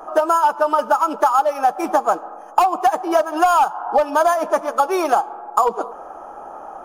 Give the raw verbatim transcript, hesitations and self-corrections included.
السماء كما زعمت علينا كسفا، أو تأتي بالله والملائكة قبيلا، أو